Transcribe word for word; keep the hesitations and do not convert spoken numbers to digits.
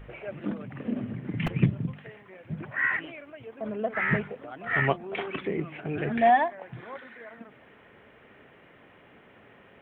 நல்ல சன்லைட். ஆமா, சன்லைட்.